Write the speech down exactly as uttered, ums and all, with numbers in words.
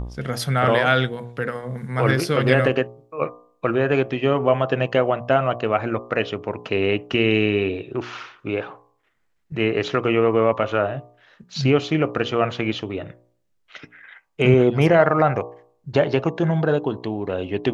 Es razonable Pero algo, pero más de olví- eso yo olvídate no. que, olvídate que tú y yo vamos a tener que aguantarnos a que bajen los precios, porque es que, uff, viejo, de- es lo que yo creo que va a pasar, ¿eh? Sí o sí los precios van a seguir subiendo. Eh, Bueno, Mira, Rolando, ya, ya que tú eres un hombre de cultura y yo estoy